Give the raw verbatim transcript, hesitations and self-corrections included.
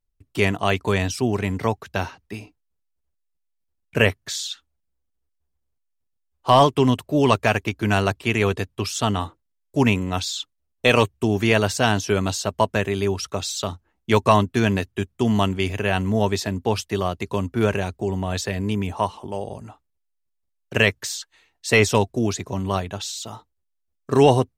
kaikkien aikojen suurin rock-tähti. Rex. Haaltunut kuulakärkikynällä kirjoitettu sana, kuningas, erottuu vielä säänsyömässä paperiliuskassa, joka on työnnetty tummanvihreän muovisen postilaatikon pyöreäkulmaiseen nimihahloon. Rex seisoo kuusikon laidassa. Ruohottaa